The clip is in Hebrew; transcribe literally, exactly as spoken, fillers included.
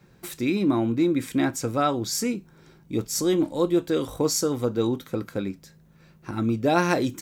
המופתיים העומדים בפני הצבא הרוסי יוצרים עוד יותר חוסר ודאות כלכלית. העמידה